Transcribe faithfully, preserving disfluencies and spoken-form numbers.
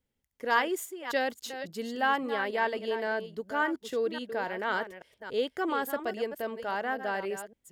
Christchurch जिल्लान्यायालयेन दुकान चोरी कारणात् एकमासपर्यन्तं कारागारे